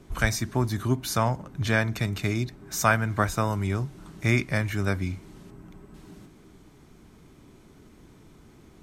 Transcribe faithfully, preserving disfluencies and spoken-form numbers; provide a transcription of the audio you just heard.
Principaux du groupe sont Jan Kincaid, Simon Bartholomew et Andrew Levy.